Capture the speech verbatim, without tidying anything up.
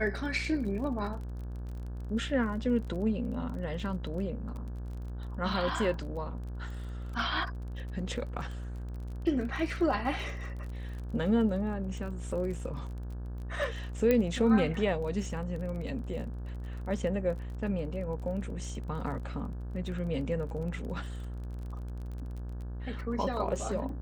尔康失明了吗？不是啊，就是毒瘾啊，染上毒瘾了，然后还要戒毒啊，啊，很扯吧？这能拍出来？能啊能啊，你下次搜一搜。所以你说缅甸，我就想起那个缅甸，而且那个在缅甸有个公主喜欢尔康，那就是缅甸的公主，太抽象了吧，好搞笑。